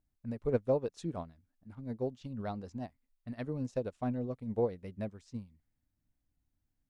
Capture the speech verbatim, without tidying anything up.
and they put a velvet suit on him and hung a gold chain around his neck, and everyone said a finer looking boy they'd never seen.